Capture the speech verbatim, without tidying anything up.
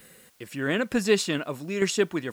If you're in a position of leadership with your